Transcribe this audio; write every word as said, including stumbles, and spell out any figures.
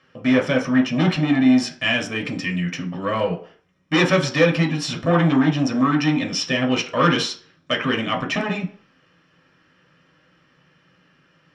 B F F reach new communities as they continue to grow. B F F is dedicated to supporting the region's emerging and established artists by creating opportunity,